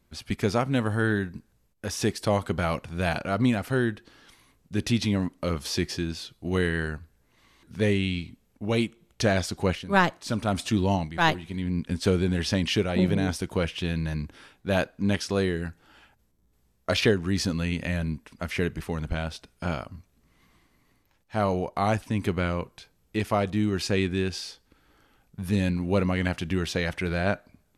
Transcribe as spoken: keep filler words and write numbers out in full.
because I've never heard a six talk about that. I mean, I've heard the teaching of, of sixes where they wait to ask the question, right, sometimes too long before right. you can even, and so then they're saying, should I mm-hmm. even ask the question? And that next layer I shared recently, and I've shared it before in the past, um, how I think about, if I do or say this, then what am I going to have to do or say after that?